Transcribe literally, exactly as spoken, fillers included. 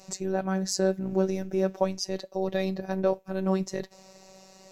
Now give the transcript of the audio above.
let my servant William be appointed, ordained, and anointed.